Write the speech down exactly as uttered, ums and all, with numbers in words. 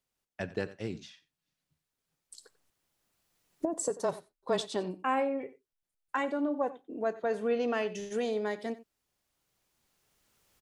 at that age? That's a tough question. I I don't know what, what was really my dream. I can